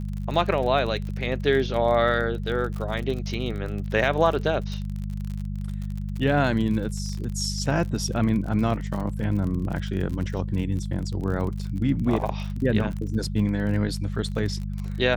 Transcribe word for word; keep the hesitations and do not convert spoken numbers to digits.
I'm not gonna lie, like the Panthers are they're a grinding team and they have a lot of depth. Yeah, I mean it's it's sad to see. I mean I'm not a Toronto fan. I'm actually a Montreal Canadiens fan, so we're out. We we, oh, we had yeah. no business being there anyways in the first place. Yeah.